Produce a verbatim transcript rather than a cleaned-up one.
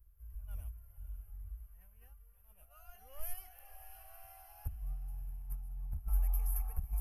क्या नाम है आपका? भैया क्या नाम है आपका?